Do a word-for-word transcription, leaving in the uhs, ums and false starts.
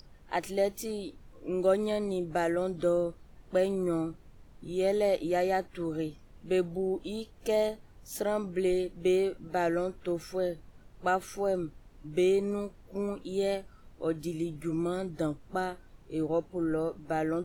athlète ngonya ni Ballon d'Or kpenyon yele Yaya Touré bebu ike sramble be ballon tofue bafuem be nu kun ye odili juman dan pa Europe lo ballon